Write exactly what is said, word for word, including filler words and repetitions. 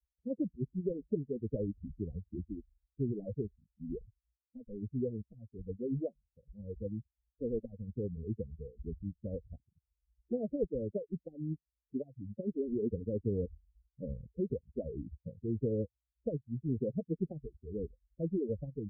它是不是用正规的教育体系来协助，就是来获取资源，它等于是用大学的威望来跟社会大众做某一种的也是交谈。那或者在一般其他体系，当时有一种叫做呃推广教育，就是说在即是说它不是发给学位的，但是我发给